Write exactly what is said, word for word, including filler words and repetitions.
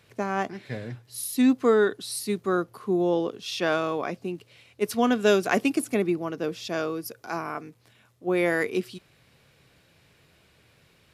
that. Okay. Super, super cool show. I think it's one of those, I think it's going to be one of those shows um, where if you